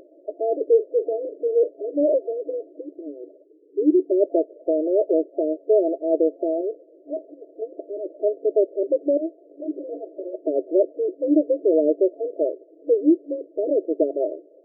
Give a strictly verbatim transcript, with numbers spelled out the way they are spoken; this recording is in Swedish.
A father is designed for whatever evolving species. We develop a firmer or softer on either side. What can keep at a comfortable temperature? We can have massage what can individualize your comfort, so you sleep better together.